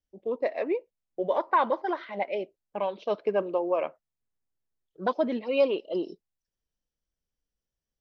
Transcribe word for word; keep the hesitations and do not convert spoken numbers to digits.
توتة قوي. وبقطع بصلة حلقات رانشات كده مدورة. باخد اللي هي ال... ال...